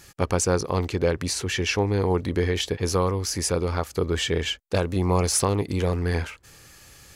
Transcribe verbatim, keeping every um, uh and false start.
و پس از آن که در بیست و ششم اردیبهشت هزار و سیصد و هفتاد و شش در بیمارستان ایرانمهر